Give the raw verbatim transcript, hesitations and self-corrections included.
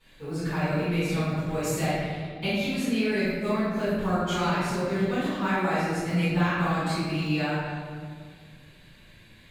It was a coyote based on what the boy said. And he was in the area of Thorncliffe Park Drive. So there's a bunch of high rises and they back onto the uh,